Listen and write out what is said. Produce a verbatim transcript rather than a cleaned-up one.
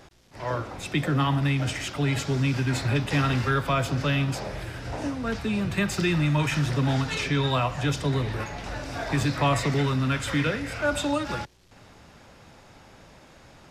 Our speaker nominee, Mister Scalise, will need to do some head counting, verify some things, and let the intensity and the emotions of the moment chill out just a little bit. Is it possible in the next few days? Absolutely.